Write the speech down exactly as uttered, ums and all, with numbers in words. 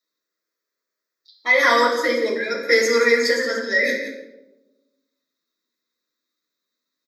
अरे हाँ, वो तो सही बोल रहे हो, फेस और वेस जस्ट मस्त लगेगा।